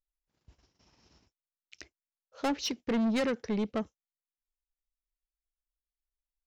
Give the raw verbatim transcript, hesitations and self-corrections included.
хавчик премьера клипа